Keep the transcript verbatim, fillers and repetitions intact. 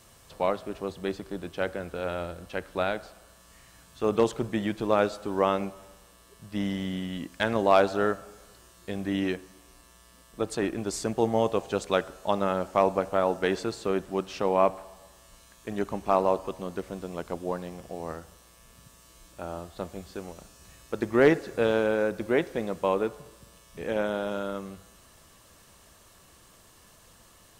sparse, which was basically the check and uh, check flags. So those could be utilized to run the analyzer in the, let's say, in the simple mode of just like on a file-by-file basis. So it would show up in your compile output no different than like a warning or uh, something similar. But the great, uh, the great thing about it, um,